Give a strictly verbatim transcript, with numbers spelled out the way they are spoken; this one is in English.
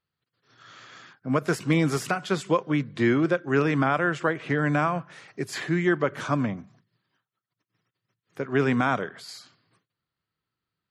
And what this means, it's not just what we do that really matters right here and now. It's who you're becoming that really matters.